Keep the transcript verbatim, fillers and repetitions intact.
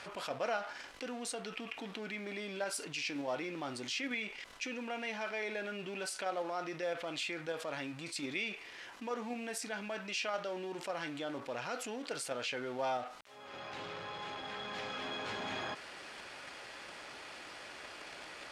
په خبره تر اوسه د توت کلتوري ملي لس جشنواري منځل شوی چې لومړنۍ هغه لنن دولس کال وړاندې د پنځشیر د فرهنګي چیرې مرحوم نصیر احمد نشاد او نور فرهنګیانو پر هڅو تر سره شوی و.